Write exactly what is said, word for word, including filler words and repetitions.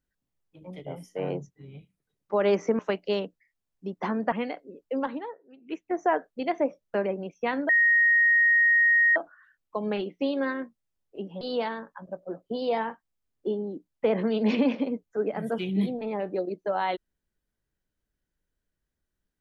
Entonces, Interesante. por eso fue que vi tanta gente. Imagina, viste esa, mira esa historia, iniciando con medicina, ingeniería, antropología, y terminé estudiando Sí. cine, audiovisual.